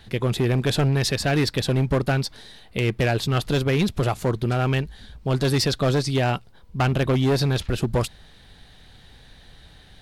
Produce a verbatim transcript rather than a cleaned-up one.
que considerem que són necessaris, que són importants eh, per als nostres veïns, pues, afortunadament moltes d'aquestes coses ja van recollides en els pressupostos.